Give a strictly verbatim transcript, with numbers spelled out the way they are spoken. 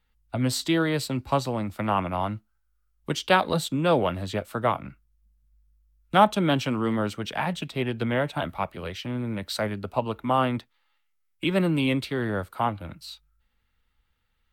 a mysterious and puzzling phenomenon, which doubtless no one has yet forgotten. Not to mention rumors which agitated the maritime population and excited the public mind, even in the interior of continents.